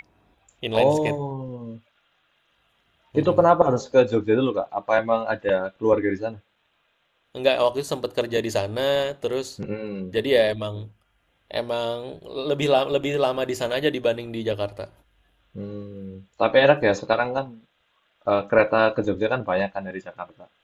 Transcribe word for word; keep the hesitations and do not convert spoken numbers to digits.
inline skate. Oh, itu Mm-mm. kenapa harus ke Jogja dulu Kak? Apa emang ada keluarga di sana? Enggak, waktu itu sempat kerja di sana, terus Hmm. jadi ya emang emang lebih lama, lebih lama di sana aja dibanding di Jakarta. Hmm. Tapi enak ya sekarang kan eh, kereta ke Jogja kan banyak kan dari Jakarta.